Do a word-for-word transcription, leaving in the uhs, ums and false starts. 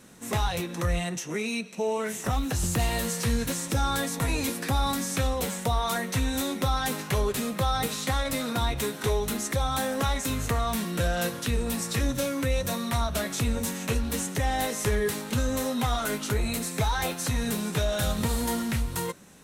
Vibrant report from the sands to the stars. We've come so far. Dubai, oh Dubai, shining like a golden star, rising from the dunes to the rhythm of our tunes. In this desert bloom our dreams fly to the moon.